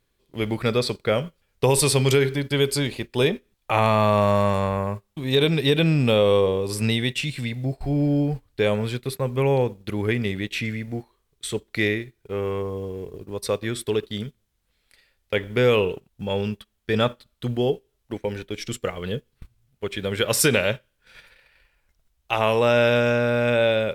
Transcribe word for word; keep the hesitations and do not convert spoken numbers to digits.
vybuchne ta sopka. Toho se samozřejmě ty, ty věci chytly a jeden, jeden z největších výbuchů, to já myslím, že to snad bylo druhý největší výbuch sopky dvacátého století, tak byl Mount Pinatubo, doufám, že to čtu správně, počítám, že asi ne, ale